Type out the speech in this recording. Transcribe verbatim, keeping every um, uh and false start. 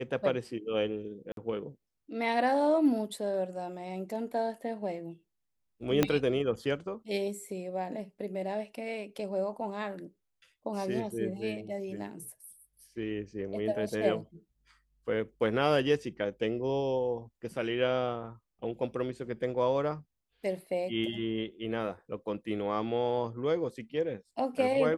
¿Qué te ha Pues parecido el, el juego? me ha agradado mucho, de verdad, me ha encantado este juego. Muy Me, entretenido, ¿cierto? eh, sí, vale, primera vez que, que juego con alguien, con alguien Sí, así sí, de, de sí, sí. adivinanzas. Sí, sí, muy Está chévere. entretenido. Pues, pues nada, Jessica, tengo que salir a, a un compromiso que tengo ahora Perfecto. y, y nada, lo continuamos luego si quieres, Ok, el juego.